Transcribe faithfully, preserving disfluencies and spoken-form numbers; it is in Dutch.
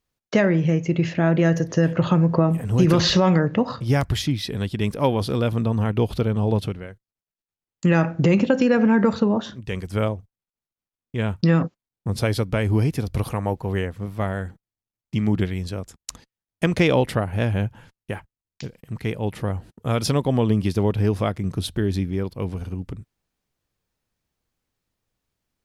Terry heette die vrouw die uit het uh, programma kwam. Ja, die was dat? zwanger, toch? Ja, precies. En dat je denkt, oh, was Eleven dan haar dochter en al dat soort werk? Ja, denk je dat Eleven haar dochter was? Ik denk het wel. Ja. ja. Want zij zat bij, hoe heette dat programma ook alweer? Waar die moeder in zat. M K Ultra, hè, hè. Ja, M K Ultra. Uh, er zijn ook allemaal linkjes. Er wordt heel vaak in conspiracy wereld over geroepen.